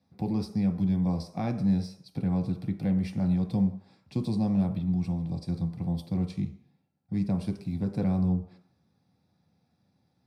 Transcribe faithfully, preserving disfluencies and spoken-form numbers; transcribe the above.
Podlesný a budem vás aj dnes sprevádzať pri premýšľaní o tom, čo to znamená byť mužom v dvadsiatom prvom storočí. Vítam všetkých veteránov.